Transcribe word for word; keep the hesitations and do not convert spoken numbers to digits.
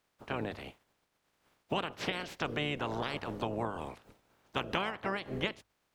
opportunity. What a chance to be the light of the world. The darker it gets,